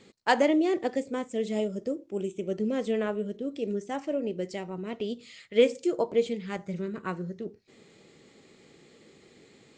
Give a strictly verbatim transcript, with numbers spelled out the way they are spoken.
આ દરમિયાન અકસ્માત સર્જાયો હતો। પોલીસે વધુમાં જણાવ્યું હતું કે મુસાફરોને બચાવવા માટે રેસ્ક્યુ ઓપરેશન હાથ ધરવામાં આવ્યું હતું।